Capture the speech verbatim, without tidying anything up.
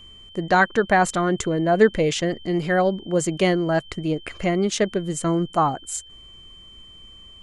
The doctor passed on to another patient, and Harold was again left to the companionship of his own thoughts.